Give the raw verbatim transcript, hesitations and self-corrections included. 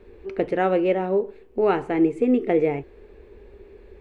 कचरा वगैरह हो वो आसानी से निकल जाए।